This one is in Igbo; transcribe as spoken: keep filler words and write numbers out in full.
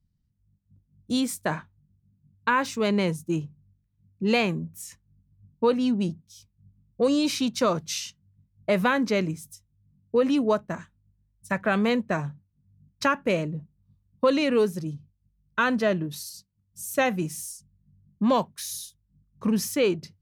Easter, Ash Wednesday, Lent, Holy Week, Onyishi Church, Evangelist, Holy Water, Sacramental, Chapel, Holy Rosary, Angelus, Service, Mocks, Crusade,